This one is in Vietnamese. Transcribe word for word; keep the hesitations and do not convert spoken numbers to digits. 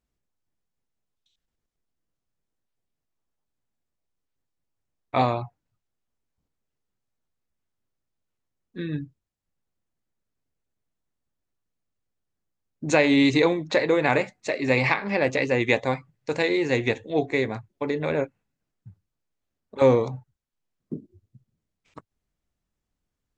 Ờ. Ừ. Giày thì ông chạy đôi nào đấy? Chạy giày hãng hay là chạy giày Việt thôi? Tôi thấy giày Việt cũng ok mà, có đến nỗi là ờ